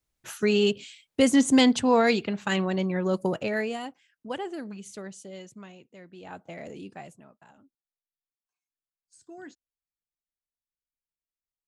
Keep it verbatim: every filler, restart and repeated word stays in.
free business mentor. You can find one in your local area. What other resources might there be out there that you guys know about? Scores.